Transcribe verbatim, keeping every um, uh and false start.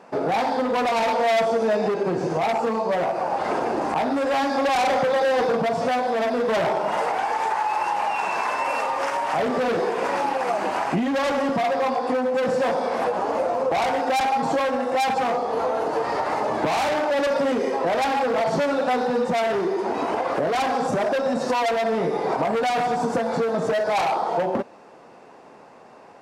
ర్యాంకులు కూడా ఆడగా వస్తుంది అని చెప్పేసి వాస్తవం కూడా అన్ని ర్యాంకులు ఆడపిల్లలే ఇప్పుడు ఫస్ట్ ర్యాంకులు అన్ని కూడా. అయితే ఈరోజు ఈ పథకం ముఖ్య ఉద్దేశం బాలికా కిషోర్ వికాసం, బాలికలకి ఎలాంటి రక్షణలు కల్పించాలి, ఎలాంటి శ్రద్ధ తీసుకోవాలని మహిళా శిశు సంక్షేమ శాఖ